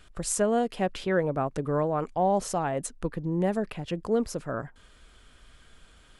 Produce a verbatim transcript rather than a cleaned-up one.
Priscilla kept hearing about the girl on all sides, but could never catch a glimpse of her.